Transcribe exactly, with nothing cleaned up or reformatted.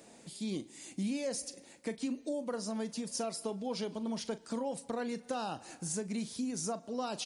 Есть каким образом войти в Царство Божие, потому что кровь пролита за грехи, за плач.